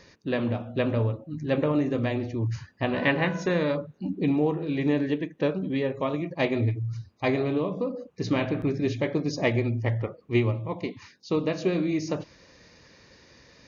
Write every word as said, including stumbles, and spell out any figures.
lambda lambda one. Lambda one is the magnitude, and and hence uh, in more linear algebraic term we are calling it eigenvalue. Eigenvalue of uh, this matrix with respect to this eigenvector v one. Okay, so that's where we sub